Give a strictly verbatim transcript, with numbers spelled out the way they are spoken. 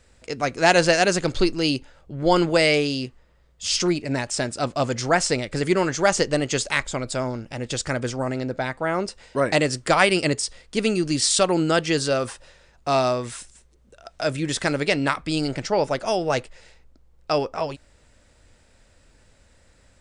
It, like, that is a, that is a completely one-way street in that sense of, of addressing it, because if you don't address it, then it just acts on its own, and it just kind of is running in the background. Right. And it's guiding, and it's giving you these subtle nudges of, of, of you just kind of, again, not being in control of, like, oh, like, oh, oh,